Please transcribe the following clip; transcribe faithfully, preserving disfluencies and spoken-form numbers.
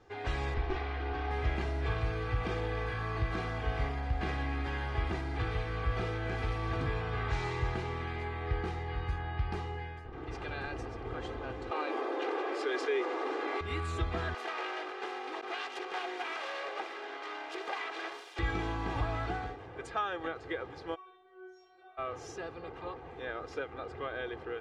He's going to answer some questions about time. So is he. It's a bird. The time we're out to get up this morning. Oh. Seven o'clock? Yeah, about seven, that's quite early for us.